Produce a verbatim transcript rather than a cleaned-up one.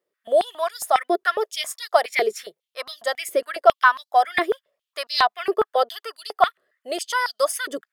ମୁଁ ମୋର ସର୍ବୋତ୍ତମ ଚେଷ୍ଟା କରିଚାଲିଛି, ଏବଂ ଯଦି ସେଗୁଡ଼ିକ କାମ କରୁନାହିଁ, ତେବେ ଆପଣଙ୍କ ପଦ୍ଧତିଗୁଡ଼ିକ ନିଶ୍ଚୟ ଦୋଷଯୁକ୍ତ।